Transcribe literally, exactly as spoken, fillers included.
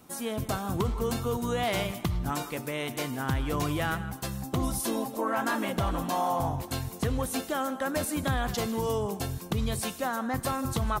Siepa wukunku we nanke bede na yoya usu kurana me dono mo te musika nka mesida ya chenu minya sika metanto